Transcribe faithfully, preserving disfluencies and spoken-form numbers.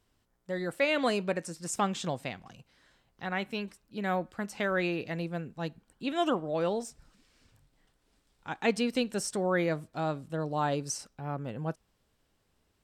They're your family, but it's a dysfunctional family. And I think, you know, Prince Harry and even like, even though they're royals, I, I do think the story of, of their lives um, and what